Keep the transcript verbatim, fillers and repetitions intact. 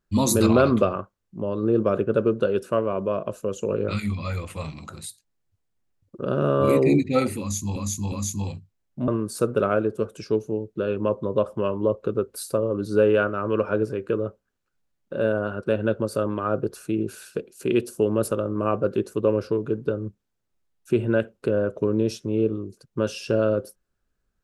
من مصدر على طول. المنبع. ما هو النيل بعد كده بيبدأ يتفرع بقى أفرع صغيرة. ايوه ايوه فاهمك يا اسطى. وايه آه. تاني طيب في اسوان اسوان اسوان؟ ومن السد العالي تروح تشوفه، تلاقي مبنى ضخم عملاق كده، تستغرب ازاي يعني عملوا حاجة زي كده. آه، هتلاقي هناك مثلا معابد في في, في إدفو مثلا، معبد إدفو ده مشهور جدا. في هناك آه، كورنيش نيل تتمشى،